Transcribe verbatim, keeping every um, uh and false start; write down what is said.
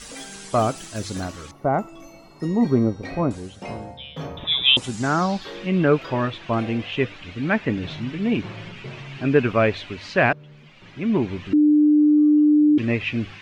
But, as a matter of fact, the moving of the pointers resulted now in no corresponding shift of the mechanism beneath, and the device was set immovably in destination